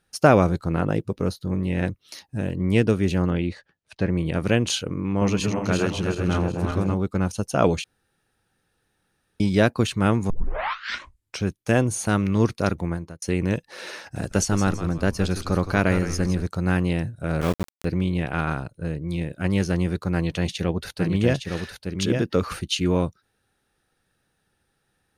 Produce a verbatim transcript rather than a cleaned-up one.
została wykonana i po prostu nie, nie dowieziono ich w terminie, a wręcz może się okazać, że wykonał, wykonał wykonawca całość. I jakoś mam wątpliwość, czy ten sam nurt argumentacyjny, ta sama argumentacja, że skoro kara jest za niewykonanie roboty w terminie, a nie, a nie za niewykonanie części robót w terminie, czy by to chwyciło